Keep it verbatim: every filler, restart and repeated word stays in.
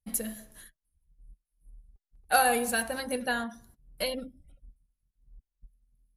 Ah, exatamente, então. É,